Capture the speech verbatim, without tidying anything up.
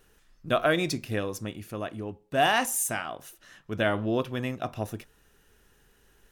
Not only do Kiehl's make you feel like your best self with their award-winning apothecary